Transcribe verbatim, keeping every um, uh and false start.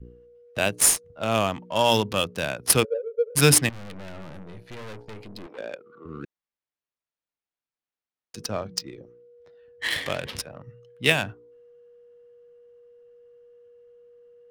That's oh, I'm all about that. So, if everybody's listening right now and they feel like they can do that, r to talk to you. But, um, yeah.